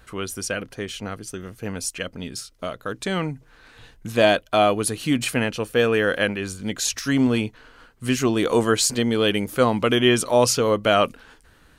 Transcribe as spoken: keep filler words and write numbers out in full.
which was this adaptation, obviously, of a famous Japanese uh, cartoon that uh, was a huge financial failure and is an extremely visually overstimulating film. But it is also about